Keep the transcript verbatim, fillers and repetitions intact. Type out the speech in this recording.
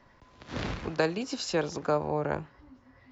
удалите все разговоры